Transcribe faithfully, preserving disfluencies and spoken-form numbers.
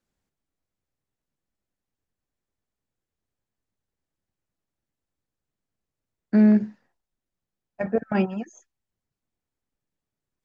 امم بحب المايونيز.